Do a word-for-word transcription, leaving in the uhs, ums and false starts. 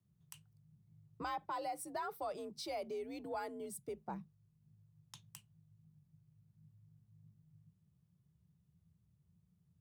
my paale sidon for im chair dey read one newspaper.